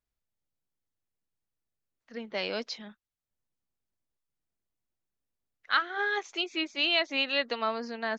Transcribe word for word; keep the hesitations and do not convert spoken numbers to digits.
Treinta y ocho. Ah, sí, sí, sí, así le tomamos una